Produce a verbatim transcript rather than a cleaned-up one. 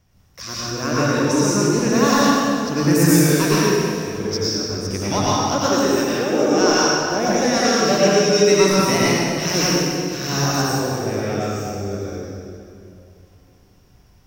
体を進めるな。それです。はい。よろしくなんですけども、あとですね、今日は大体左に出ますね。はい。